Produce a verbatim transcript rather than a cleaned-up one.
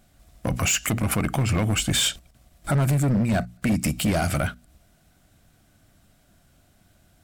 όπως και ο προφορικός λόγος της, αναδίδουν μια ποιητική άβρα.